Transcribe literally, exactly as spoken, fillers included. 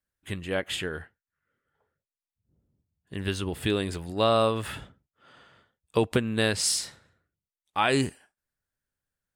conjecture. Invisible feelings of love, openness. I